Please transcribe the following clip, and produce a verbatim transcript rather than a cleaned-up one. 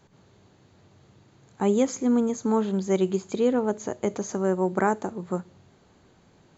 а если мы не сможем зарегистрироваться это своего брата в